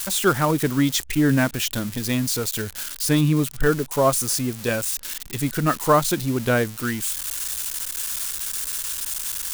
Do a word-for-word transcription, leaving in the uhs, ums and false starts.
asked her how he could reach Pir Napishtim, his ancestor, saying he was prepared to cross the Sea of Death. If he could not cross it, he would die of grief.